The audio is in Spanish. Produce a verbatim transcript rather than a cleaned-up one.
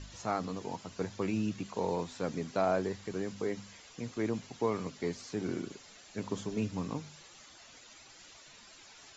pasando, ¿no? Como factores políticos, ambientales, que también pueden influir un poco en lo que es el, el consumismo, ¿no?